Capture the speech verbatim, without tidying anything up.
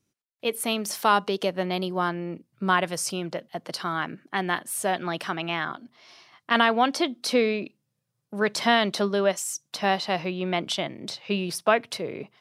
It seems far bigger than anyone might have assumed it at the time, and that's certainly coming out. And I wanted to return to Louis Terter, who you mentioned, who you spoke to,